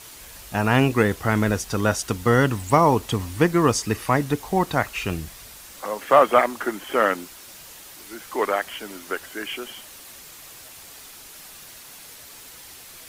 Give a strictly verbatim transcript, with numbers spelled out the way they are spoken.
An angry Prime Minister Lester Bird vowed to vigorously fight the court action. As far as I'm concerned, this court action is vexatious.